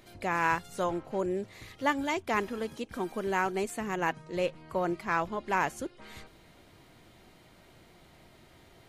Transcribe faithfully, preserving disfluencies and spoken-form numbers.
กาสองคนหลังรายการธุรกิจของคนลาวในสหรัฐและก่อนข่าวรอบล่าสุด